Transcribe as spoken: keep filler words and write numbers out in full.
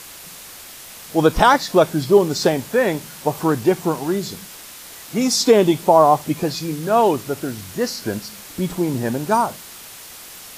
Well, the tax collector is doing the same thing, but for a different reason. He's standing far off because he knows that there's distance between him and God.